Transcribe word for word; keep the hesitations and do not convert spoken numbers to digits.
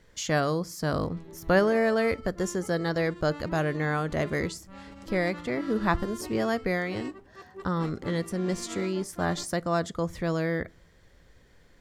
show, so spoiler alert, but this is another book about a neurodiverse character who happens to be a librarian, um, and it's a mystery slash psychological thriller